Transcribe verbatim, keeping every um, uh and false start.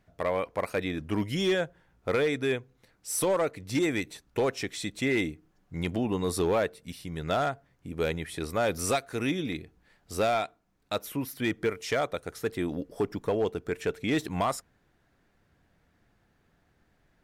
проходили другие рейды. сорок девять точек сетей, не буду называть их имена, ибо они все знают, закрыли за отсутствие перчаток. А, кстати, хоть у кого-то перчатки есть, Маск